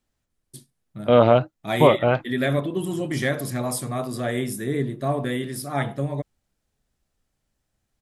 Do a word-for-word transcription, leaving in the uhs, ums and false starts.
Né? Aham. Pô, Aí é. ele leva todos os objetos relacionados à ex dele e tal, daí eles, ah, então agora